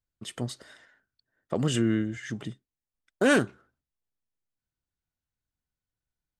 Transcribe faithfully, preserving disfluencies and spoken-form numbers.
Je pense. Enfin, moi, je j'oublie. Hein?